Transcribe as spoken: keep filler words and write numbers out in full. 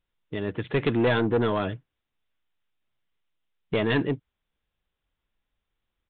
يعني تفتكر ليه عندنا وعي؟ يعني أن- انت